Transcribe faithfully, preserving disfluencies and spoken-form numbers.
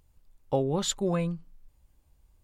overscoring